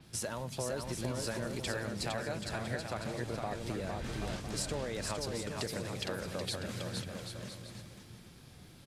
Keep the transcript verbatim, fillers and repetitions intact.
This is Alan Flores, the lead designer of guitar in Metallica. I'm here talking here about the, uh, the story and how it's a little bit different than guitar.